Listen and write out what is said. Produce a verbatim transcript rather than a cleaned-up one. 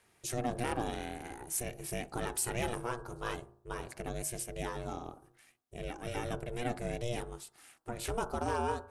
Y bueno, claro, eh, se, se colapsarían los bancos, mal, mal. Creo que ese sería algo, eh, lo, lo primero que veríamos. Porque yo me acordaba